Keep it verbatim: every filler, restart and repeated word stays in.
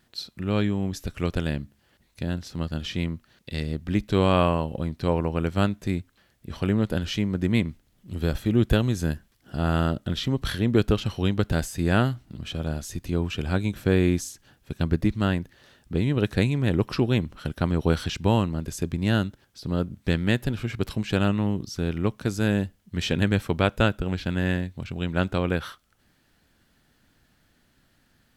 לא היו מסתכלות עליהם, כן? זאת אומרת, אנשים אה, בלי תואר או עם תואר לא רלוונטי, יכולים להיות אנשים מדהימים, ואפילו יותר מזה, האנשים הבכירים ביותר שאנחנו רואים בתעשייה, למשל ה-סי טי או של Hugging Face וגם ב-DeepMind, באים עם רקעים לא קשורים, חלקם רואי חשבון, מהנדסי בניין, זאת אומרת, באמת אני חושב שבתחום שלנו זה לא כזה משנה מאיפה באת, יותר משנה, כמו שאומרים, לאן אתה הולך.